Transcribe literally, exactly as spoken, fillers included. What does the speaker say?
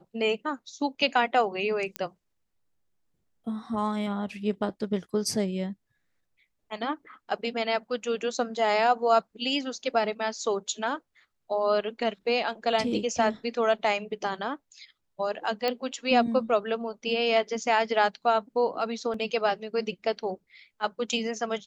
देखा, सूख के कांटा हो गई हो एकदम। हाँ यार, ये बात तो बिल्कुल सही है। है ना। अभी मैंने आपको जो जो समझाया वो आप प्लीज उसके बारे में आज सोचना। और घर पे अंकल आंटी के ठीक साथ है। भी थोड़ा टाइम बिताना। और अगर कुछ भी आपको हम्म। प्रॉब्लम होती है, या जैसे आज रात को आपको अभी सोने के बाद में कोई दिक्कत हो, आपको चीजें समझ